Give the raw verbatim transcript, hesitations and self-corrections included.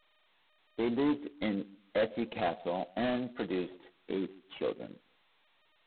They lived in Esi Castle and produced eight children.